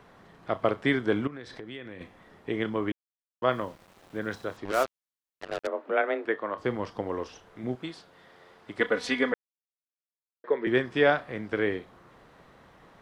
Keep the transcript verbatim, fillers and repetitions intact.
a partir del lunes que viene en el mobiliario urbano de nuestra ciudad, que popularmente conocemos como los MUPIs, y que persiguen la convivencia entre